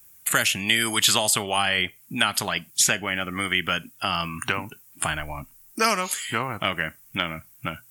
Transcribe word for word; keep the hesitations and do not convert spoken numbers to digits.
fresh and new, which is also why, not to like segue another movie, but um, don't. Fine, I won't. No, no, go ahead. Okay, no, no, no.